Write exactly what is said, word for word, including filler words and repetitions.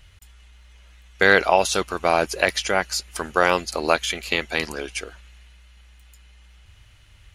Barrett also provides extracts from Brown's election campaign literature.